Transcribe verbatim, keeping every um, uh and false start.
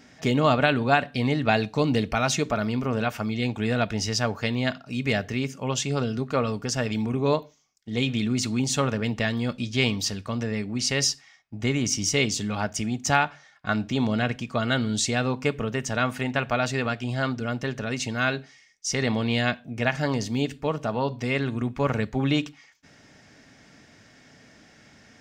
que no habrá lugar en el balcón del palacio para miembros de la familia, incluida la princesa Eugenia y Beatriz, o los hijos del duque o la duquesa de Edimburgo, Lady Louise Windsor, de veinte años, y James, el conde de Wessex, de dieciséis. Los activistas antimonárquicos han anunciado que protestarán frente al Palacio de Buckingham durante el tradicional ceremonia. Graham Smith, portavoz del grupo Republic,